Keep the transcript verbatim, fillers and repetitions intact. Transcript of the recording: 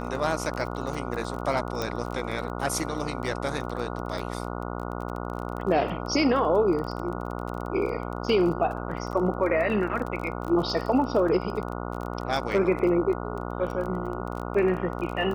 ¿Dónde vas a sacar tú los ingresos para poderlos tener, así no los inviertas dentro de tu país? Claro, sí, no, obvio. Sí, eh, sí un pa- pues como Corea del Norte, que no sé cómo sobrevive. Ah, bueno. Porque tienen que cosas que necesitan